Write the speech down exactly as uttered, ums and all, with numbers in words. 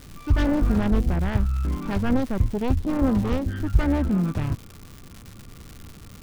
시간이 지남에 따라 자산의 가치를 키우는 데 초점을 둡니다.